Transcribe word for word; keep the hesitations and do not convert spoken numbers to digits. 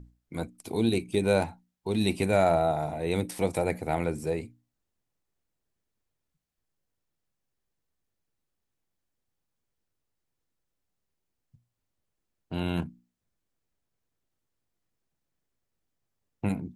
ما تقول لي كده، قول لي كده. ايام الطفوله بتاعتك كانت عامله ازاي؟ امم